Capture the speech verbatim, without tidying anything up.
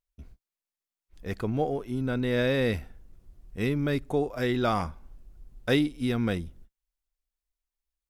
E ka mo'o ina nea e, e mai ko ai la, ai ia mai.